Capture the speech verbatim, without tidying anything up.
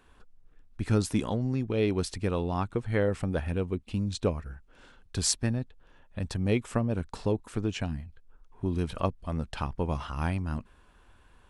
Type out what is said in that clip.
because the only way was to get a lock of hair from the head of a king's daughter, to spin it, and to make from it a cloak for the giant, who lived up on the top of a high mountain.